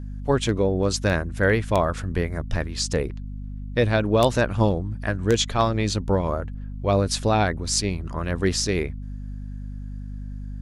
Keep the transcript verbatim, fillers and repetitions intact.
Portugal was then very far from being a petty state. It had wealth at home and rich colonies abroad, while its flag was seen on every sea.